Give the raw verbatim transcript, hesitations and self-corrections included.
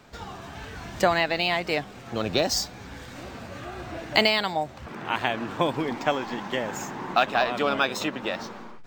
Don't have any idea. You want to guess? An animal. I have no intelligent guess. Okay, do you want to make a stupid guess?